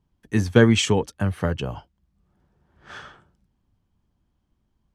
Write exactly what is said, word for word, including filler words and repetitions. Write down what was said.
is very short and fragile.